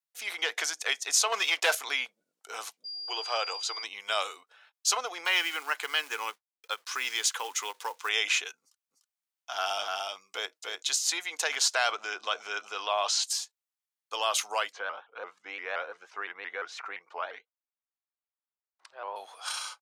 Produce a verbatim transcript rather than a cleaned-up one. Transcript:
if you can get, because it's, it's someone that you definitely have, will have heard of, someone that you know, someone that we may have even recommended on a, a previous cultural appropriation. Um, but but just see if you can take a stab at the like the, the last the last writer of the uh, of the Three Amigos screenplay. Oh,